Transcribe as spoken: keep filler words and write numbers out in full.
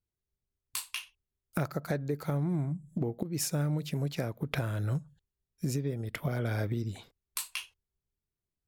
Akakadde kamu bw'okubisaamu kimu kyakutaano ziba emitwalo abiri.